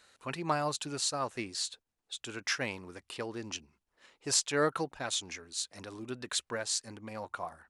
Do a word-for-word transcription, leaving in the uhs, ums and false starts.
Twenty miles to the southeast stood a train with a killed engine, hysterical passengers, and a looted express and mail car.